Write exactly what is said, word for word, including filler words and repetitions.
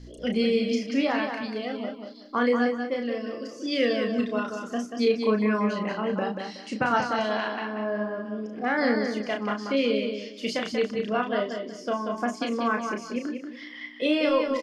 Des biscuits à la cuillère, on les appelle, heu, aussi, heu, boudoirs. C'est ça ce qui est connu en général. Bah, tu pars à ça à, hem, à un supermarché et tu cherches les boudoirs, heu, ils sont facilement accessibles et au